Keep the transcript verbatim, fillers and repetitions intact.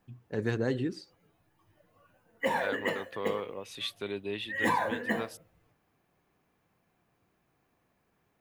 É verdade isso? É, mano, eu, tô, eu assisto ele desde dois mil e dezessete.